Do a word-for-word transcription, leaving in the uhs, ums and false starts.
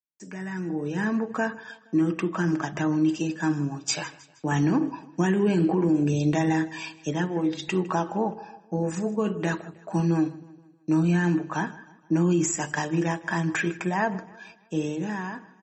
sigala ng'oyambuka n'otuuka mu katawuni k'e Kamwokya. Wano waliwo enkulungo endala era bw'ogituukako ovuga odda ku kkono n'oyambuka n'oyisa Kabira Country Club era